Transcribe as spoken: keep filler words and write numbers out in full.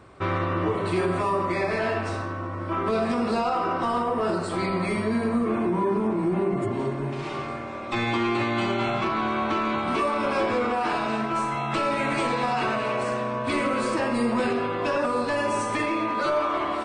What you forget what comes up on once we knew. You're never right, they realize you were standing when